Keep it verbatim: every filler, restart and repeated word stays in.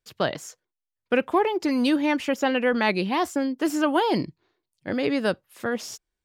place. But according to New Hampshire Senator Maggie Hassan, this is a win, or maybe the first